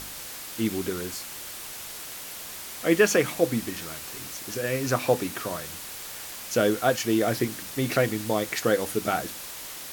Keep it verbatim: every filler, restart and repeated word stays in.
evildoers. Oh, he does say hobby vigilantes. It's a, it is a hobby crime. So actually, I think me claiming Mike straight off the bat is